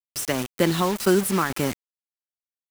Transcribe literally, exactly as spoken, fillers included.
Then Whole Foods Market.